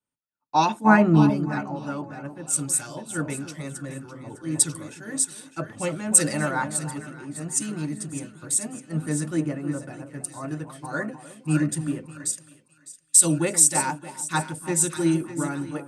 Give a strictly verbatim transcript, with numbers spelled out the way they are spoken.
Offline meaning that although benefits themselves were being transmitted remotely to grocers, appointments and interactions with the agency needed to be in person, and physically getting the benefits onto the card needed to be in person. So Wix staff have to physically run Wix